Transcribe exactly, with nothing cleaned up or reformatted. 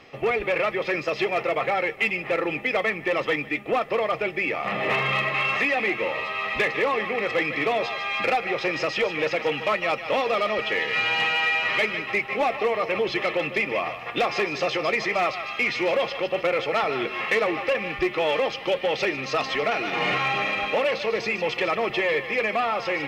Vuelve Radio Sensación a trabajar ininterrumpidamente las veinticuatro horas del día. Sí, amigos, desde hoy lunes veintidós, Radio Sensación les acompaña toda la noche. veinticuatro horas de música continua, las sensacionalísimas y su horóscopo personal, el auténtico horóscopo sensacional. Por eso decimos que la noche tiene más en